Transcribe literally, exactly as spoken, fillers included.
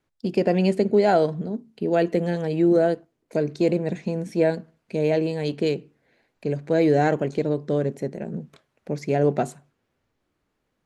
Y que también estén cuidados, ¿no? Que igual tengan ayuda, cualquier emergencia, que hay alguien ahí que, que los pueda ayudar, cualquier doctor, etcétera, ¿no? Por si algo pasa.